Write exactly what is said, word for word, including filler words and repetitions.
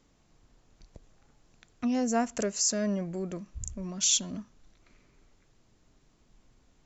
я завтра все не буду в машину